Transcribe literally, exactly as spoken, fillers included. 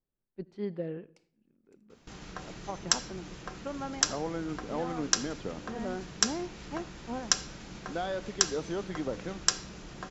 betyder partyhatten. Förstår du vad jag menar? Jag håller, jag håller nog inte med, tror jag. Nej, nej, nej. Nej, jag tycker, alltså jag tycker verkligen